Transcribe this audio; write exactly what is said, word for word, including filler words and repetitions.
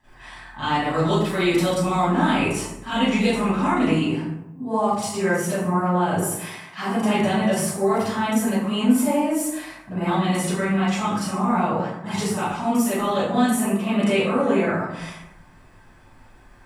I never looked for you till tomorrow night. How did you get from Carmody? Walked, dearest of Marlas. Haven't I done it a score of times in the Queen's days? The mailman is to bring my trunk tomorrow. I just got homesick all at once and came a day earlier.